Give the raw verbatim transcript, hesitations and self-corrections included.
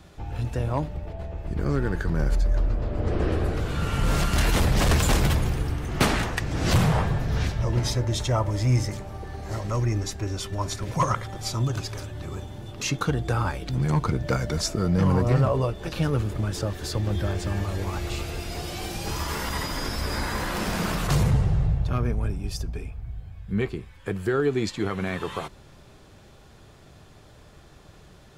Aren't they all? You know they're gonna come after you. Nobody said this job was easy. Hell, nobody in this business wants to work, but somebody's got to do it. She could have died. And they all could have died. That's the name no, of the game. No, look, I can't live with myself if someone dies on my watch. Job ain't what it used to be. Mickey, at very least you have an anger problem.